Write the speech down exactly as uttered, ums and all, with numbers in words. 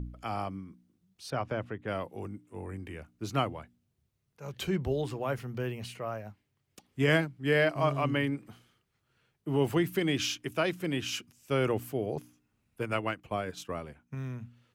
um, South Africa or or India. There's no way. They were two balls away from beating Australia. Yeah, yeah. Mm. I, I mean, well, if we finish, if they finish third or fourth, then they won't play Australia. Mm.